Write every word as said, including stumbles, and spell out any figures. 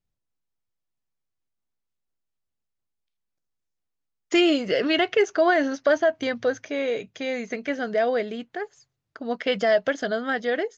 Sí, eh, mira que es como esos pasatiempos que, que dicen que son de abuelitas, como que ya de personas mayores.